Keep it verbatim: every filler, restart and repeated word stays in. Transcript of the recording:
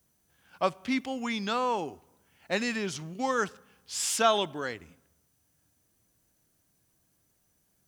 of people we know, and it is worth celebrating.